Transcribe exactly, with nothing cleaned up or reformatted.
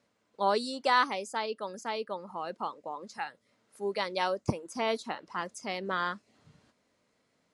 我依家喺西貢西貢海傍廣場，附近有停車場泊車嗎